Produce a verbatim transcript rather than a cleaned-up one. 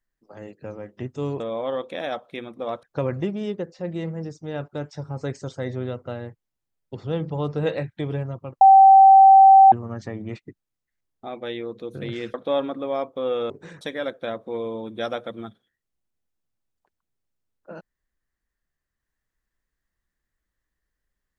भाई कबड्डी तो, तो और क्या है आपके मतलब आप। कबड्डी भी एक अच्छा गेम है जिसमें आपका अच्छा खासा एक्सरसाइज हो जाता है। उसमें भी बहुत है, एक्टिव रहना पड़ता है, होना चाहिए। हाँ भाई वो तो सही है, और तो और मतलब आप अ, अच्छा क्या लगता है आपको ज्यादा करना।